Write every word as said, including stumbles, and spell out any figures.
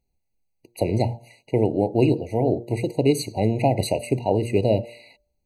怎么讲，就是我我有的时候我不是特别喜欢绕着小区跑，我就觉得